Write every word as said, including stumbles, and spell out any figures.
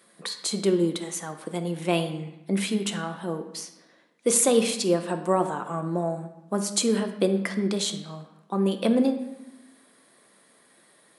to delude herself with any vain and futile hopes. The safety of her brother Armand was to have been conditional on the imminent